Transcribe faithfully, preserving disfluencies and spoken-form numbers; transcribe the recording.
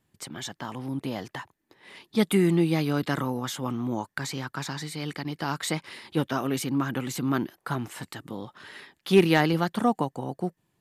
seitsemänsadan-luvun tieltä. Ja tyynyjä, joita rouva Swan muokkasi ja kasasi selkäni taakse, jota olisin mahdollisimman comfortable, kirjailivat rokokokukkaa.